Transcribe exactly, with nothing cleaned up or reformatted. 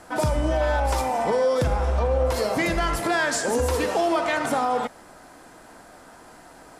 Oh ja, oh ja. Vielen Dank, Splash. Das ist die Obergänsehaut.